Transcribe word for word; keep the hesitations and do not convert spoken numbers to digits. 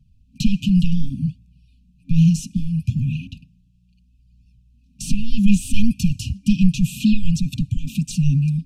taken down by his own pride. Saul resented the interference of the prophet Samuel.